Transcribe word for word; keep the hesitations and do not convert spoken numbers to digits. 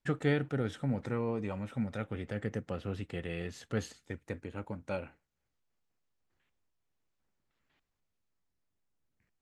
mucho que ver, pero es como otro, digamos, como otra cosita que te pasó. Si querés, pues te, te empiezo a contar.